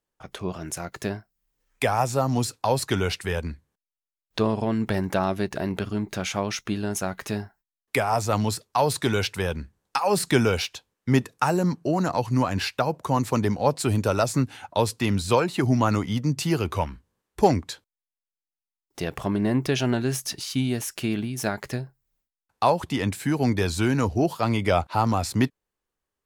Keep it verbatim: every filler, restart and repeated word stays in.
Toran sagte: Gaza muss ausgelöscht werden. Doron Ben David, ein berühmter Schauspieler, sagte: Gaza muss ausgelöscht werden. Ausgelöscht! Mit allem, ohne auch nur ein Staubkorn von dem Ort zu hinterlassen, aus dem solche humanoiden Tiere kommen. Punkt. Der prominente Journalist Chies Keli sagte: Auch die Entführung der Söhne hochrangiger Hamas-Mitglieder